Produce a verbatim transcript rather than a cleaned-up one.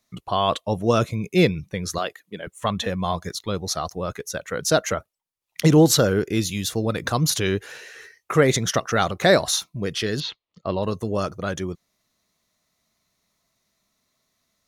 part of working in things like, you know, frontier markets, global south work, et cetera, et cetera. It also is useful when it comes to creating structure out of chaos, which is a lot of the work that I do with